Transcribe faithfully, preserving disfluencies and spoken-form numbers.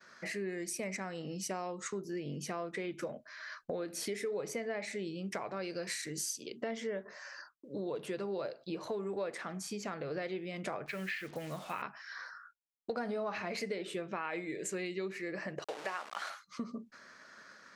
是线上营销、数字营销这种，我其实我现在是已经找到一个实习，但是我觉得我以后如果长期想留在这边找正式工的话，我感觉我还是得学法语，所以就是很头大嘛。